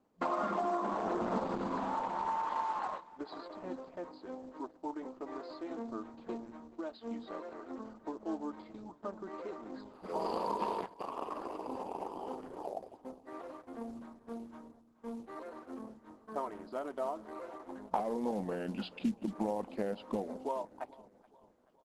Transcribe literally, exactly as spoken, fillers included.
This is Ted Ketsu reporting from the Sanford Kitten Rescue Center, where over two hundred kittens Tony, is that a dog? I don't know, man. Just keep the broadcast going. Well, I